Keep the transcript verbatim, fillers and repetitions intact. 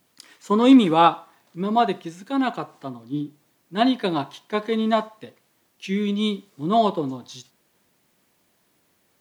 その意味は、今まで気づかなかったのに、何かがきっかけになって、急に物事の実